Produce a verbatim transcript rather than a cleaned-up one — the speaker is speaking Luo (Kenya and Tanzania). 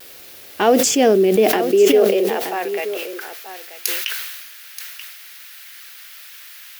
Auchiel mede abiriyo en apar gadek.